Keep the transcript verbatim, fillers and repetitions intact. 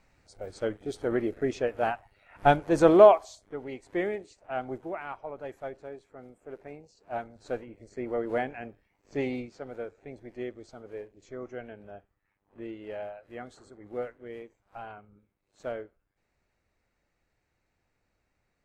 So, so just to really appreciate that. Um, there's a lot that we experienced. Um, we brought our holiday photos from Philippines um, so that you can see where we went and see some of the things we did with some of the, the children and the the, uh, the youngsters that we worked with. Um, so